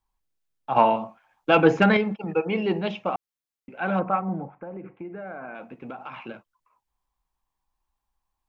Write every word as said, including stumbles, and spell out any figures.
اه لا، بس انا يمكن بميل للناشفه، بيبقى لها طعم مختلف كده، بتبقى احلى.